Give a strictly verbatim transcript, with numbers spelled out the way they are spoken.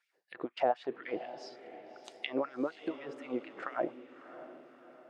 Liquid Cache Hyper eight S. And one of the most easiest things you can try